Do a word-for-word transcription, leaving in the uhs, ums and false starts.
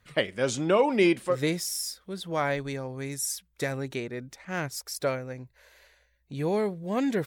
Hey, there's no need for... This was why we always delegated tasks, darling. You're wonderful